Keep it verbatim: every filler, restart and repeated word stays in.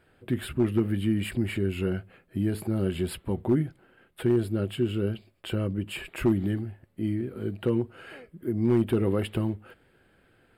tych służb dowiedzieliśmy się, że jest na razie spokój, co nie znaczy, że trzeba być czujnym i tą, monitorować tą